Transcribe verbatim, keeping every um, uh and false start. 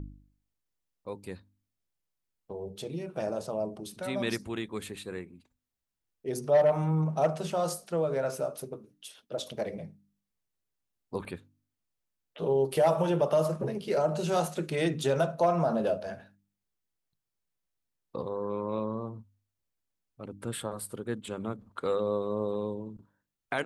Okay. तो चलिए पहला सवाल पूछते हैं जी, हम मेरी आपसे। पूरी कोशिश रहेगी। इस बार हम अर्थशास्त्र वगैरह से आपसे कुछ प्रश्न करेंगे। ओके। तो क्या आप मुझे बता सकते हैं कि अर्थशास्त्र के जनक कौन माने जाते हैं? अ, अर्थशास्त्र के जनक